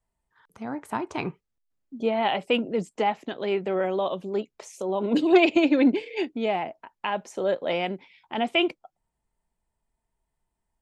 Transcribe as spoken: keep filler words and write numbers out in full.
They're exciting. Yeah, I think there's definitely, there were a lot of leaps along the way. Yeah, absolutely. And and I think